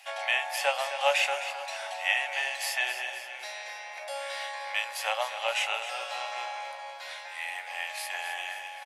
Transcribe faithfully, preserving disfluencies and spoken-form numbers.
Мен саған ғашық емесем, мен саған ғашық емесем.